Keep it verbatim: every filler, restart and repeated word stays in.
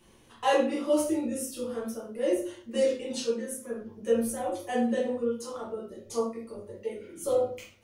I'll be hosting these two handsome guys. They'll introduce them, themselves, and then we'll talk about the topic of the day. So